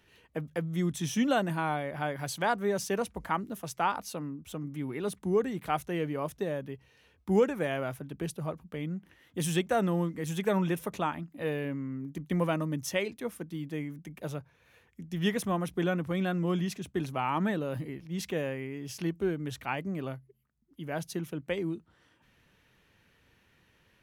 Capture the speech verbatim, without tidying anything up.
at, at vi jo tilsyneladende har, har, har svært ved at sætte os på kampene fra start, som, som vi jo ellers burde i kraft af, at vi ofte er det, burde være i hvert fald det bedste hold på banen. Jeg synes ikke, der er nogen, jeg synes ikke, der er nogen let forklaring. Øhm, det, det må være noget mentalt jo, fordi det, det, altså, det virker som om, at spillerne på en eller anden måde lige skal spilles varme, eller lige skal øh, slippe med skrækken, eller i værste tilfælde bagud.